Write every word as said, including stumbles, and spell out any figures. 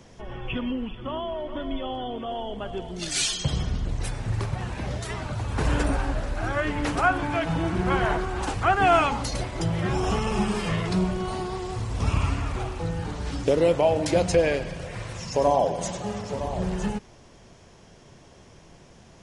که موسی به میان آمده بود. ای خلق کوفه، منم. به روایت فرات.